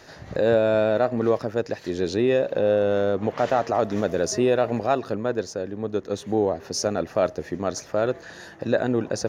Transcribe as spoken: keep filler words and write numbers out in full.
رغم الوقفات الاحتجاجية، مقاطعة العودة المدرسية، رغم غلق المدرسة لمدة أسبوع في السنة الفارطة في مارس الفارط، إلا أنه للأسف